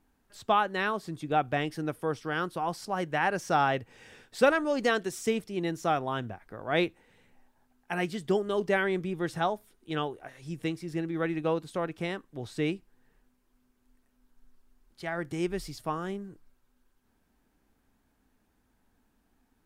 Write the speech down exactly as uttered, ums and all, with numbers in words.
spot now since you got Banks in the first round, so I'll slide that aside. So then I'm really down to safety and inside linebacker, right? And I just don't know Darian Beaver's health. You know, he thinks he's going to be ready to go at the start of camp. We'll see. Jared Davis, he's fine.